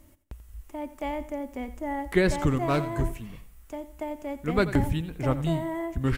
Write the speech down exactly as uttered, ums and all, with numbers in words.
Qu'est-ce que le MacGuffin ? Le MacGuffin, Jamy, tu me